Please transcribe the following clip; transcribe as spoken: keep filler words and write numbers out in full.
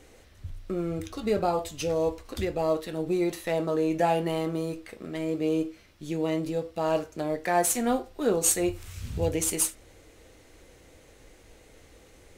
Mm, could be about job, could be about, you know, weird family dynamic, maybe you and your partner. Guys, you know, we will see what this is.